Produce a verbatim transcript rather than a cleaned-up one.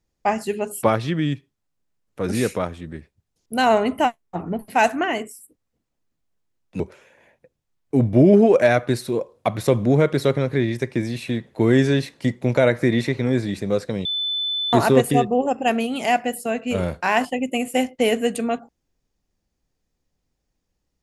Parte de você. Parte de mim. Fazia parte de mim. Não, então, não faz mais. O burro é a pessoa. A pessoa burra é a pessoa que não acredita que existe coisas que, com características que não existem, basicamente. Não, a Pessoa pessoa que. burra, pra mim, é a pessoa que Ah, acha que tem certeza de uma